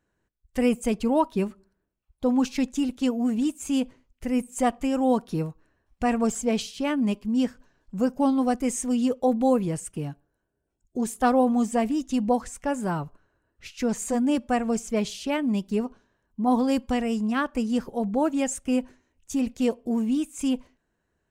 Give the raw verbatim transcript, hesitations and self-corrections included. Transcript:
тридцять років, тому що тільки у віці тридцяти років первосвященник міг виконувати свої обов'язки. У Старому Завіті Бог сказав, що сини первосвященників могли перейняти їх обов'язки тільки у віці